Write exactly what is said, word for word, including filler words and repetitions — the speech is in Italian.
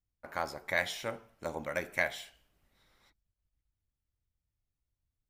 A casa cash, la comprerei cash.